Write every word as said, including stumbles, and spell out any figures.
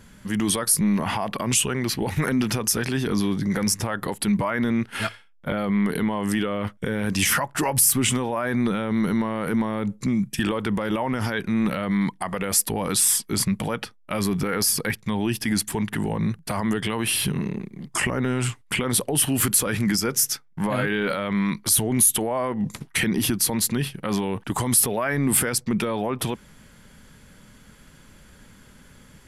Wie du sagst, ein hart anstrengendes Wochenende tatsächlich. Also den ganzen Tag auf den Beinen. Ja. Ähm, immer wieder äh, die Shockdrops zwischen rein, ähm, immer, immer die Leute bei Laune halten. Ähm, aber der Store ist, ist ein Brett. Also der ist echt ein richtiges Pfund geworden. Da haben wir, glaube ich, ein kleine, kleines Ausrufezeichen gesetzt, weil ja. ähm, so ein Store kenne ich jetzt sonst nicht. Also du kommst da rein, du fährst mit der Rolltreppe